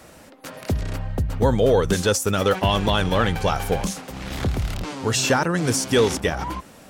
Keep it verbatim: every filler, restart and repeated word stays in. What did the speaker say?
We're more than just another online learning platform. We're shattering the skills gap